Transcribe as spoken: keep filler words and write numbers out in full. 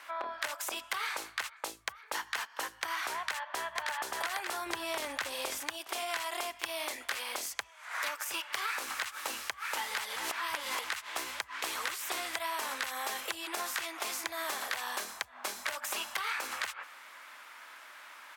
Tóxica, pa, pa, pa, pa. Cuando mientes ni te arrepientes. Tóxica, pa, la, la, la, la. Te gusta el drama y no sientes nada. Tóxica.